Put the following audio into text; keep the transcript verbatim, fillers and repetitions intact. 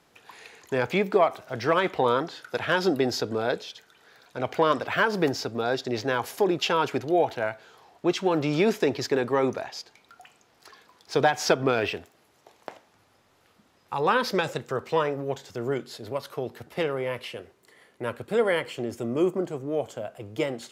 Now, if you've got a dry plant that hasn't been submerged and a plant that has been submerged and is now fully charged with water, which one do you think is going to grow best? So that's submersion. Our last method for applying water to the roots is what's called capillary action. Now, capillary action is the movement of water against